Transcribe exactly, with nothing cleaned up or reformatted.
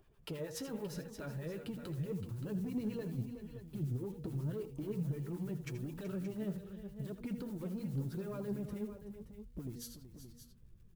कैसे हो सकता है कि तुम्हें भनक भी नहीं लगी कि लोग तुम्हारे एक बेडरूम में चोरी कर रहे हैं जबकि तुम वहीं दूसरे वाले में थे? पुलिस।